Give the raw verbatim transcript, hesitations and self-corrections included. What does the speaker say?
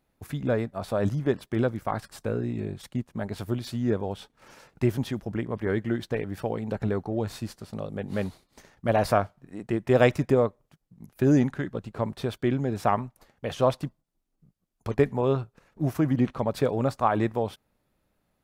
profiler ind, og så alligevel spiller vi faktisk stadig øh, skidt. Man kan selvfølgelig sige, at vores defensive problemer bliver jo ikke løst af, at vi får en, der kan lave gode assist og sådan noget, men, men, men altså, det, det er rigtigt, det var fede indkøb, og de kom til at spille med det samme. Men jeg synes også, de på den måde ufrivilligt kommer til at understrege lidt vores